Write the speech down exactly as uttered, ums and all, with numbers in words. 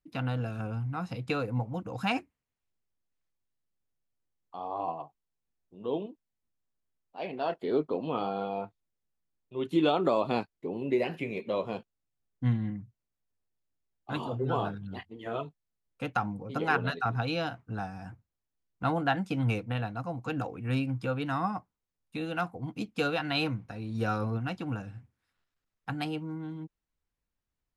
cho nên là nó sẽ chơi ở một mức độ khác. Ờ, đúng. Thấy thằng đó kiểu cũng uh, nuôi chí lớn đồ ha, cũng đi đánh chuyên nghiệp đồ ha. Ừ. Nói ờ, chung đúng rồi, nhắc nhớ. Cái tầm của Tuấn Anh ấy, tao thấy là nó muốn đánh chuyên nghiệp nên là nó có một cái đội riêng chơi với nó, chứ nó cũng ít chơi với anh em. Tại vì giờ nói chung là anh em